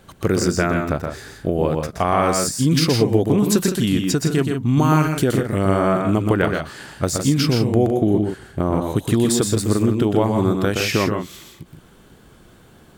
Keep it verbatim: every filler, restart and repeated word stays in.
президента. От. А з іншого боку, ну це такі, це такий маркер а, на полях. А з іншого боку, а, хотілося б звернути увагу на те, що